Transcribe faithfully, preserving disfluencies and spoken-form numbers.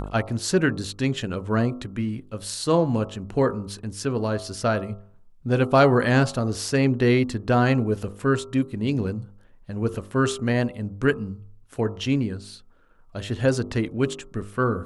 I consider distinction of rank to be of so much importance in civilized society that if I were asked on the same day to dine with the first Duke in England and with the first man in Britain for genius, I should hesitate which to prefer.